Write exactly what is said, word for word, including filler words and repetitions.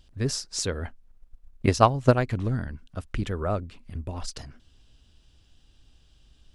This, sir, is all that I could learn of Peter Rugg in Boston.